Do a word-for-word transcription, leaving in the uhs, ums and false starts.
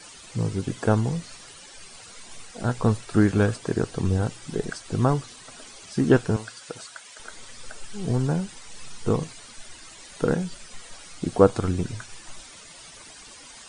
nos dedicamos a construir la estereotomía de este mouse. Si ya tenemos estas una, dos, tres y cuatro líneas.